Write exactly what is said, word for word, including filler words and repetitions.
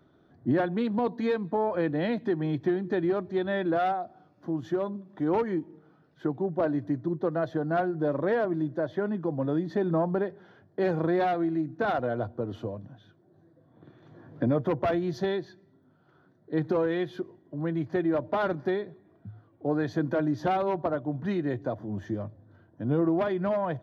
Y al mismo tiempo, en este Ministerio del Interior tiene la función que hoy se ocupa el Instituto Nacional de Rehabilitación y, como lo dice el nombre, es rehabilitar a las personas. En otros países esto es un ministerio aparte o descentralizado para cumplir esta función. En Uruguay no.